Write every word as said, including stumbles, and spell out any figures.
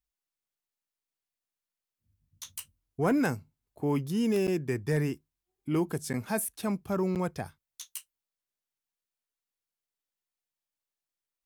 Wannan kogi ne da dare lokacin hasken farin wata.